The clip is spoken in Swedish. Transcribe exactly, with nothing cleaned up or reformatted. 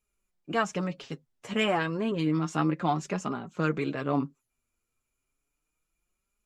ganska mycket träning i en massa amerikanska sådana förebilder. De